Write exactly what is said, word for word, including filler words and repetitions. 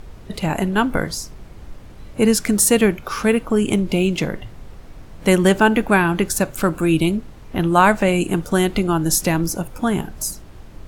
habitat in numbers. It is considered critically endangered. They live underground except for breeding and larvae implanting on the stems of plants.